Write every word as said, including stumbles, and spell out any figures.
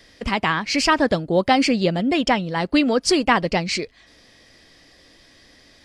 台达是沙特等国干涉也门内战以来规模最大的战事。